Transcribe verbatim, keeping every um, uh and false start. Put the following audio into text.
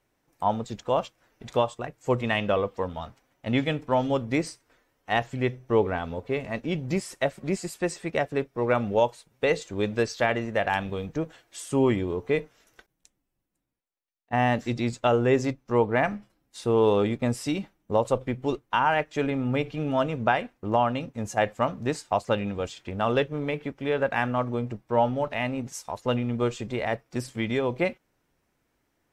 how much it costs? It costs like forty-nine dollars per month, and you can promote this affiliate program. Okay, and it this this specific affiliate program works best with the strategy that I'm going to show you. Okay, and it is a legit program, so you can see lots of people are actually making money by learning inside from this Hustler University. Now let me make you clear that I'm not going to promote any this Hustler University at this video. Okay,